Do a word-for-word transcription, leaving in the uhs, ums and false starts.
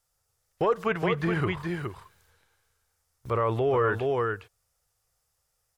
What would we what do? Would we do? But our Lord, but our Lord